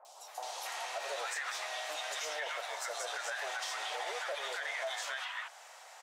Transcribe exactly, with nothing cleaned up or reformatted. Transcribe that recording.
Андрей, вы тяжело, как вы сказали, закончили игровую карьеру и начали